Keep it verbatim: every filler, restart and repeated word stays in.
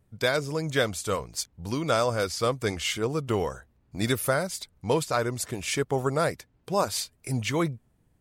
Dazzling gemstones. Blue Nile has something she'll adore. Need it fast? Most items can ship overnight. Plus, enjoy